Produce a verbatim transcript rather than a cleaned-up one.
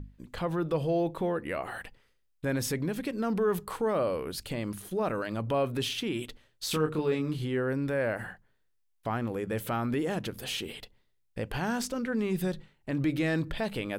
and covered the whole courtyard. Then a significant number of crows came fluttering above the sheet, circling here and there. Finally, they found the edge of the sheet. They passed underneath it and began pecking at